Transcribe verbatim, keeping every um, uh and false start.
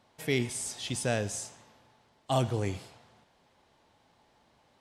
face, she says, ugly.